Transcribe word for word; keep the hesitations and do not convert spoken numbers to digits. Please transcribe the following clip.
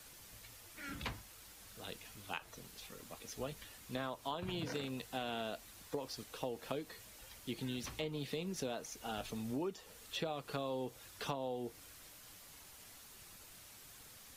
like that, and throw buckets away. Now I'm using uh, blocks of coal coke. You can use anything, so that's uh, from wood, charcoal, coal,